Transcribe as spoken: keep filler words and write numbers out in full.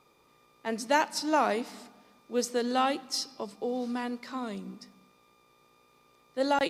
And that life was the light of all mankind. The light